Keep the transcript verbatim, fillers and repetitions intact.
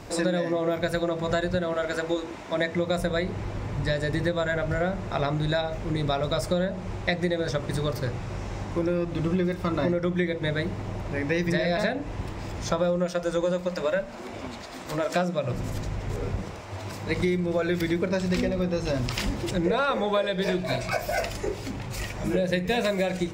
ওনার কাছে কোনো প্রতারিত না, ওনার কাছে অনেক লোক আছে ভাই, যা যা দিতে পারেন আপনারা। আলহামদুলিল্লাহ উনি ভালো কাজ করে, একদিনের মধ্যে সব কিছু করছে, কোনো ডুপ্লিকেট ফান্ড নাই, কোনো ডুপ্লিকেট নেই ভাই। যাই আসেন সবাই ওনার সাথে যোগাযোগ করতে পারেন, ওনার কাজ ভালো। কি মোবাইলে ভিডিও করতে আছে দেখে না করতেছেন? না মোবাইলে ভিডিও কি আমরা চাইতে আছেন আর কি।